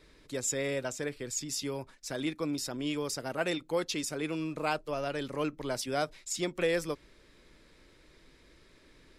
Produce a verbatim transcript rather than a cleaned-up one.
qué hacer, hacer ejercicio, salir con mis amigos, agarrar el coche y salir un rato a dar el rol por la ciudad, siempre es lo